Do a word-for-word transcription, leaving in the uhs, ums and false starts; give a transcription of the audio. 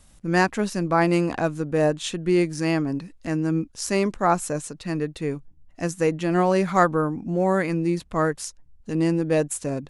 The mattress and binding of the bed should be examined and the same process attended to, as they generally harbor more in these parts than in the bedstead.